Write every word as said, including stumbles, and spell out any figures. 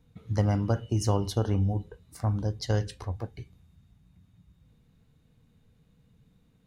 The member is also removed from the church property.